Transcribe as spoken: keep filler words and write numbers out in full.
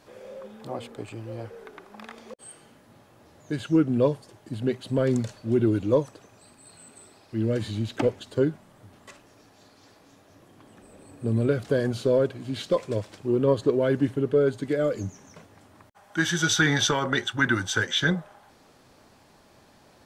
Nice pigeon, yeah. This wooden loft is Mick's main widowwood loft. He raises his cocks too. And on the left hand side is his stock loft with a nice little abbey for the birds to get out in. This is a scene inside Mick's widowwood section.